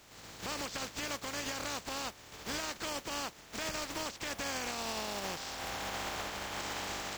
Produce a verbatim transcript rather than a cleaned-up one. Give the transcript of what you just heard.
Vamos al cielo con ella, Rafa. La Copa de los Mosqueteros.